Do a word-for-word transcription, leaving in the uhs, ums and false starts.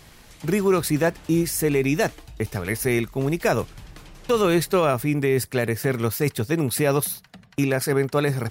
rigurosidad y celeridad, establece el comunicado. Todo esto a fin de esclarecer los hechos denunciados y las eventuales